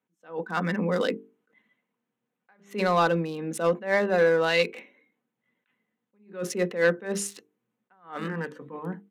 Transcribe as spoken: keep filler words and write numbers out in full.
so common, and we're like, I've seen a lot of memes out there that are like, when you go see a therapist, um, and it's a bar.